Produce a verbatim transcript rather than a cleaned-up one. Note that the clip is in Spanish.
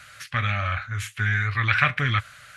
para este, relajarte de la